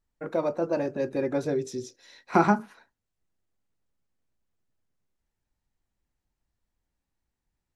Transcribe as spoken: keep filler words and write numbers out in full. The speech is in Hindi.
लड़का बताता रहता है तेरे को सभी चीज। हाँ।